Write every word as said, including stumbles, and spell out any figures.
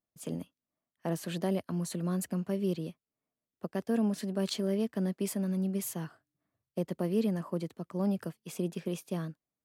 рассуждали о мусульманском поверье, по которому судьба человека написана на небесах. Это поверье находит поклонников и среди христиан.